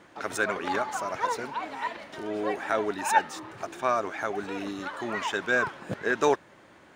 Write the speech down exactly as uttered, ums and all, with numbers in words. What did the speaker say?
قفزة نوعية صراحة، وحاول يسعد أطفال وحاول يكون شباب. دور